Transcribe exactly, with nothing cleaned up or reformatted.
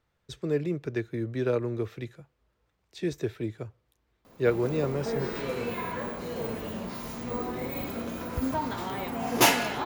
Se spune limpede că iubirea alungă frica. Ce este frica? E agonia mea să nu...